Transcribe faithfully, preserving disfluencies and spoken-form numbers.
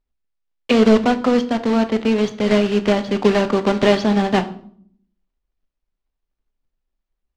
Europako estatu batetik bestera egitea sekulako kontraesana da.